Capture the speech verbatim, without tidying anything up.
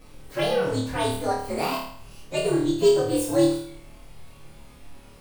Prayer only praise God for that. They're doing me people this week.